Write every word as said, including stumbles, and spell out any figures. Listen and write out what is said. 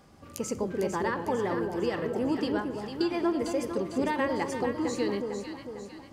que se completará con la auditoría retributiva y de donde se estructurarán las conclusiones